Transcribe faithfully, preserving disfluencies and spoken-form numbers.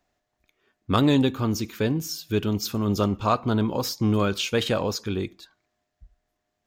Mangelnde Konsequenz wird uns von unseren Partnern im Osten nur als Schwäche ausgelegt.